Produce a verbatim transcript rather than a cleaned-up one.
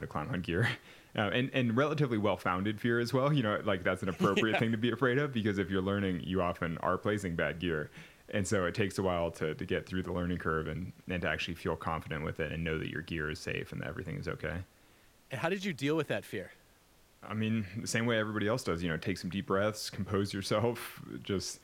the clown hunt gear. Uh, and, and relatively well-founded fear as well. You know, like that's an appropriate yeah. thing to be afraid of, because if you're learning, you often are placing bad gear. And so it takes a while to, to get through the learning curve and, and to actually feel confident with it and know that your gear is safe and that everything is okay. And how did you deal with that fear? I mean, the same way everybody else does, you know, take some deep breaths, compose yourself, just